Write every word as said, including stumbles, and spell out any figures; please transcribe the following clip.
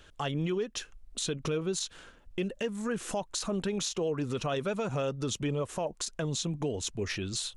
"I knew it," said Clovis. "In every fox-hunting story that I've ever heard there's been a fox and some gorse bushes."